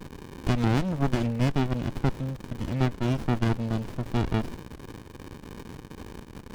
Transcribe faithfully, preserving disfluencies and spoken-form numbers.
Berlin wurde in mehreren Etappen für die immer größer werdenden Schiffe erst